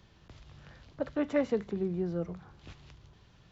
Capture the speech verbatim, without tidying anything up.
подключайся к телевизору